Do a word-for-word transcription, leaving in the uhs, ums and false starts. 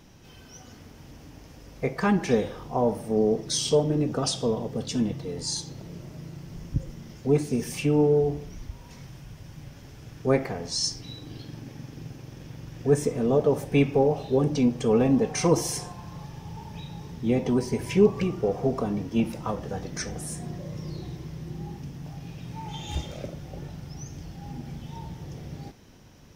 A country of uh, so many gospel opportunities, with a few workers, with a lot of people wanting to learn the truth, yet with a few people who can give out that truth.